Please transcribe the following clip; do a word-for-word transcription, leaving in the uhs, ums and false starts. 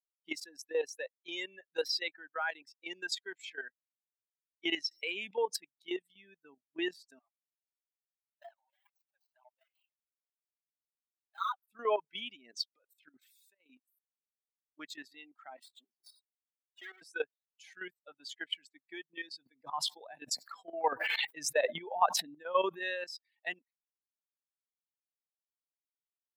he says this, that in the sacred writings, in the scripture, it is able to give you the wisdom that leads to salvation. Not through obedience, but through faith, which is in Christ Jesus. Here is the truth of the scriptures. The good news of the gospel at its core is that you ought to know this. And